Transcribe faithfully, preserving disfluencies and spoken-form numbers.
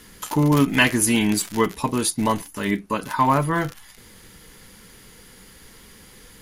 School magazines were published monthly, but however.